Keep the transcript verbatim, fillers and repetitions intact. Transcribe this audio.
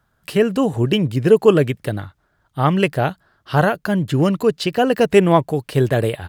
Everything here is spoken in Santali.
ᱠᱷᱮᱞ ᱫᱚ ᱦᱩᱰᱤᱧ ᱜᱤᱫᱽᱨᱟᱹ ᱠᱚ ᱞᱟᱹᱜᱤᱫ ᱠᱟᱱᱟ ᱾ ᱟᱢ ᱞᱮᱠᱟ ᱦᱟᱨᱟᱜ ᱠᱟᱱ ᱡᱩᱣᱟᱹᱱ ᱠᱚ ᱪᱮᱠᱟ ᱞᱮᱠᱟᱛᱮ ᱱᱚᱣᱟ ᱠᱚ ᱠᱷᱮᱞ ᱫᱟᱲᱮᱭᱟᱜᱼᱟ ?